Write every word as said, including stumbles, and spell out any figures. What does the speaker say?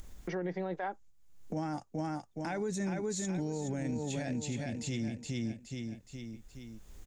or anything like that? Well, well, well I was in I was in school, school when ChatGPT